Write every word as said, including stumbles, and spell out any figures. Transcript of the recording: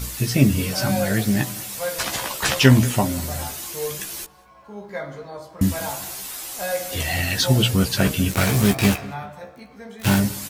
It's in here somewhere, isn't it? Jump from. Yeah, it's always worth taking your boat with you. Um,